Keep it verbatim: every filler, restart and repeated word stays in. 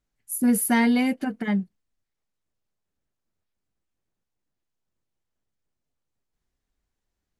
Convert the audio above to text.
Se sale total.